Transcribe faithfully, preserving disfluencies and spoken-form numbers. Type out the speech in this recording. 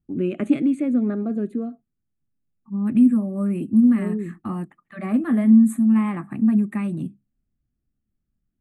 Về à chị đã đi xe giường nằm bao giờ chưa? Ờ, đi rồi nhưng mà Ừ. ờ, từ đấy mà lên Sơn La là khoảng bao nhiêu cây nhỉ?